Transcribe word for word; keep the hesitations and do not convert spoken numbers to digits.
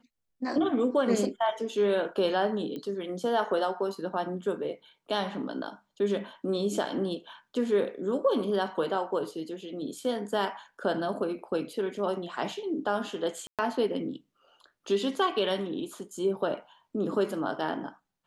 那那如果你现在就是给了你，就是你现在回到过去的话，你准备干什么呢？就是你想你就是如果你现在回到过去，就是你现在可能回回去了之后，你还是你当时的七八岁的你，只是再给了你一次机会，你会怎么干呢？